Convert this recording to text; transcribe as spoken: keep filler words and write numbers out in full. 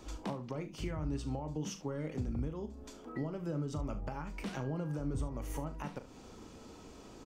are right here on this marble square in the middle. One of them is on the back and one of them is on the front at the